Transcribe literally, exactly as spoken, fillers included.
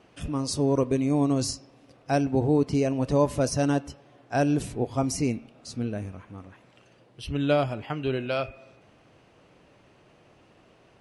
منصور بن يونس البهوتي المتوفى سنة ألف وخمسين. بسم الله الرحمن الرحيم. بسم الله، الحمد لله،